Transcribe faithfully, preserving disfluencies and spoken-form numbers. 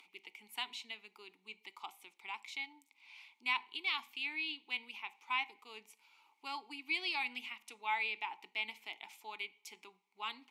with the consumption of a good with the costs of production. Now, in our theory, when we have private goods, well, we really only have to worry about the benefit afforded to the one